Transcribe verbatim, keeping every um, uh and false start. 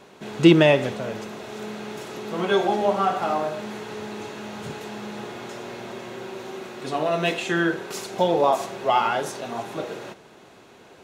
demagnetized. So I'm going to do one more hot power because I want to make sure it's polarized, and I'll flip it.